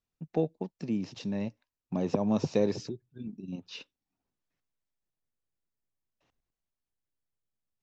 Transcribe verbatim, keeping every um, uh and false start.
Um pouco triste, né? Mas é uma série surpreendente.